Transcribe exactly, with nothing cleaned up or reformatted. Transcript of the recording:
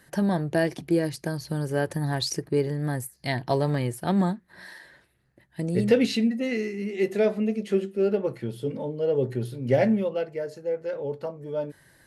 Tamam, belki bir yaştan sonra zaten harçlık verilmez. Yani alamayız ama hani E yine tabii şimdi de etrafındaki çocuklara da bakıyorsun, onlara bakıyorsun. Gelmiyorlar, gelseler de ortam güvenli.